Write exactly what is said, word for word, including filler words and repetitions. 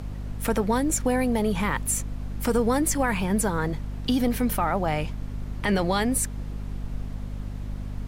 For the ones wearing many hats. For the ones who are hands-on, even from far away. And the ones